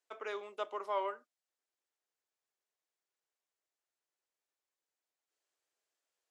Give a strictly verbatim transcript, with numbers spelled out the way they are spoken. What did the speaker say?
La pregunta, por favor.